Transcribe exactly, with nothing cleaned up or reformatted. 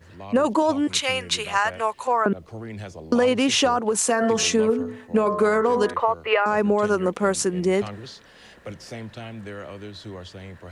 No golden chain she had, nor coronet. Lady shod with sandal shoon, nor girdle that caught the eye more than the person did. But at the same time, there are others who are saying